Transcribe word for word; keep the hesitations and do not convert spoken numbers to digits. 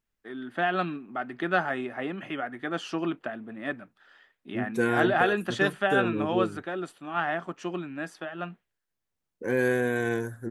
فعلا بعد كده هي... هيمحي بعد كده الشغل بتاع البني ادم. انت يعني هل انت هل انت شايف اثبتت فعلا ان هو الموضوع ده. الذكاء الاصطناعي هياخد شغل الناس فعلا؟ آه